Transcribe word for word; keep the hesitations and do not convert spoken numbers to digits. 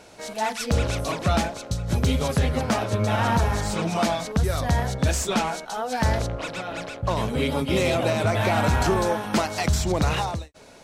Got you. Alright, and we gon' take a ride tonight. So ma, yo, let's slide. Alright, uh, and we gon' get now that I got a girl, my ex wanna holler.